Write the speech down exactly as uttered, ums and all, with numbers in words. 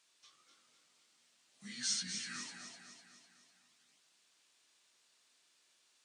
We see you.